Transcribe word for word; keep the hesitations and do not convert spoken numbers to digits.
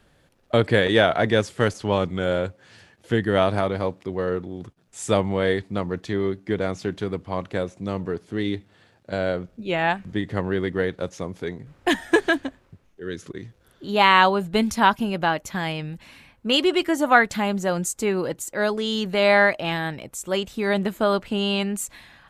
Okay, yeah, I guess first one, uh, figure out how to help the world some way. Number two, good answer to the podcast. Number three, uh, yeah, become really great at something. Seriously. Yeah, we've been talking about time. Maybe because of our time zones too. It's early there and it's late here in the Philippines.